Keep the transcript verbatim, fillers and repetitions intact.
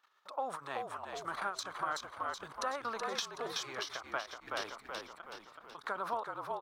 overnemen. Dus men gaat zeg maar een tijdelijke spotsheerschappij betekenen. Want carnaval, carnaval